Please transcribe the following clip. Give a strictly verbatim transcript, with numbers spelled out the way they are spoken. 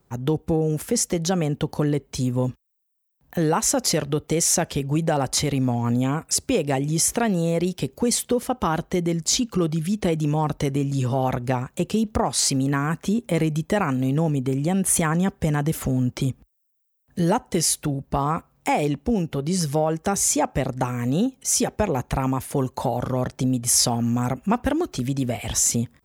dopo un festeggiamento collettivo. La sacerdotessa che guida la cerimonia spiega agli stranieri che questo fa parte del ciclo di vita e di morte degli Horga e che i prossimi nati erediteranno i nomi degli anziani appena defunti. L'Attestupa è il punto di svolta sia per Dani sia per la trama folk horror di Midsommar, ma per motivi diversi.